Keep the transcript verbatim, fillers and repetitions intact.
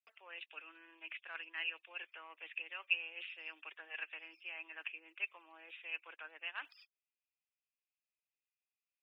pues por un extraordinario puerto pesquero que es eh, un puerto de referencia en el occidente como es eh, Puerto de Vega.